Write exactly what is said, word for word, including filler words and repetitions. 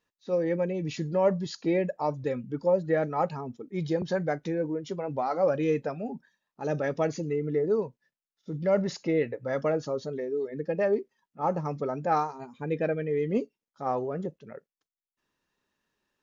So ఏమని we should not be scared of them because they are not harmful. ఈ Gems and bacteria గురించి మనం బాగా వరి అవుతాము, అలా భయపడాల్సింది ఏమీ లేదు. షుడ్ నాట్ బి స్కేర్డ్, భయపడాల్సిన అవసరం లేదు, ఎందుకంటే అవి నాట్ హార్మ్ఫుల్, అంత హానికరమైనవి ఏమీ కావు అని చెప్తున్నాడు.